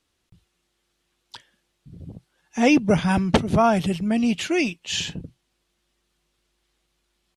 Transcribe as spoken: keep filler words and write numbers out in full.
Abraham provided many treats.